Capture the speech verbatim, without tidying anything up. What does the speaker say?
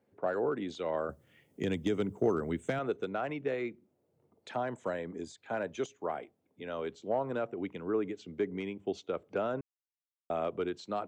priorities are in a given quarter. And we found that the ninety-day time frame is kind of just right. You know, it's long enough that we can really get some big, meaningful stuff done, uh, but it's not